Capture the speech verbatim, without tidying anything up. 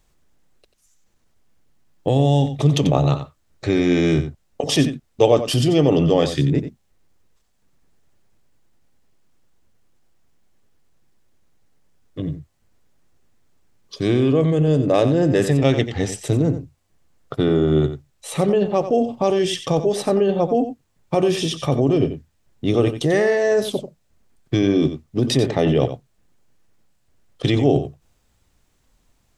어, 그건 좀 많아. 그, 혹시 너가 주중에만 운동할 수 있니? 음. 그러면은 나는 내 생각에 베스트는 그 삼 일 하고 하루 휴식하고 삼 일 하고 하루 휴식하고를 이거를 계속 그 루틴에 달려. 그리고